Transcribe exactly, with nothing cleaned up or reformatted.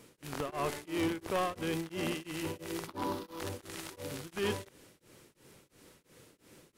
za kilka dni. Zbyt